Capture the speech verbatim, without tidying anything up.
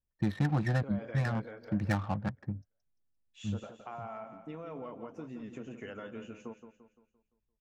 对，所以我觉得你这样是比较好的，对，嗯。是的啊，因为我我自己就是觉得，就是说。